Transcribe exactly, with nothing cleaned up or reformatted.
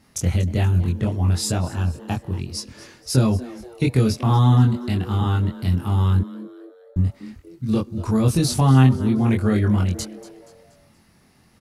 to head down. We don't want to sell out of equities. So it goes on and on and on. Look, growth is fine. We want to grow your money too.